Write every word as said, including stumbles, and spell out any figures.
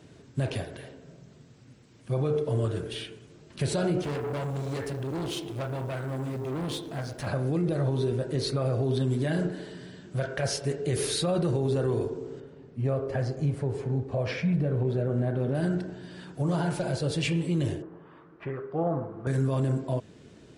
نکرده و باید آماده بشه. کسانی که با نیت درست و با برنامه درست از تحول در حوزه و اصلاح حوزه میگن و قصد افساد حوزه رو یا تضعیف و فروپاشی در حوزه رو ندارند، اونا حرف اساسشون اینه که قوم به عنوان